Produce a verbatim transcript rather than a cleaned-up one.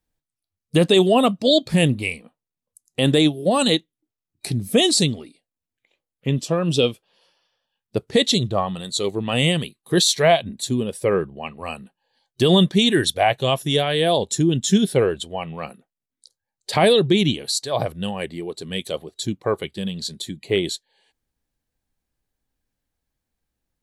that they want a bullpen game, and they won it convincingly in terms of the pitching dominance over Miami. Chris Stratton, two and a third, one run. Dylan Peters back off the I L, two and two thirds, one run. Tyler Beede, I still have no idea what to make of with two perfect innings and two Ks.